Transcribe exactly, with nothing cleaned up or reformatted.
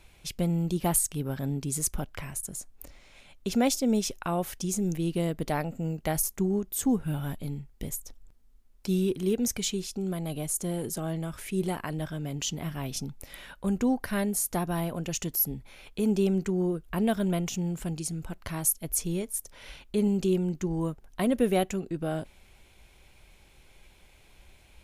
Ich bin die Gastgeberin dieses Podcastes. Ich möchte mich auf diesem Wege bedanken, dass du Zuhörerin bist. Die Lebensgeschichten meiner Gäste sollen noch viele andere Menschen erreichen. Und du kannst dabei unterstützen, indem du anderen Menschen von diesem Podcast erzählst, indem du eine Bewertung über